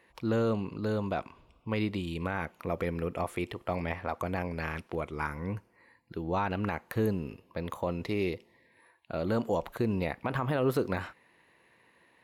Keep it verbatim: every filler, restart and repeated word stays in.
เริ่มเริ่มแบบไม่ได้ดีมากเราเป็นมนุษย์ออฟฟิศถูกต้องไหมเราก็นั่งนานปวดหลังหรือว่าน้ำหนักขึ้นเป็นคนที่เอ่อเริ่มอวบขึ้นเนี่ยมันทำให้เรารู้สึกนะ